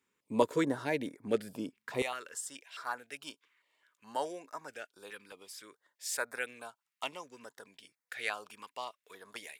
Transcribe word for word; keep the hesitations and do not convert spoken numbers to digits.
ꯃꯈꯣꯏꯅ ꯍꯥꯏꯔꯤ ꯃꯗꯨꯗꯤ ꯈꯌꯥꯜ ꯑꯁꯤ ꯍꯥꯟꯅꯗꯒꯤ ꯃꯑꯣꯡ ꯑꯃꯗ ꯂꯩꯔꯝꯂꯕꯁꯨ ꯁꯗ꯭ꯔꯪꯅ ꯑꯅꯧꯕ ꯃꯇꯝꯒꯤ ꯈꯌꯥꯜꯒꯤ ꯃꯄꯥ ꯑꯣꯏꯔꯝꯕ ꯌꯥꯏ꯫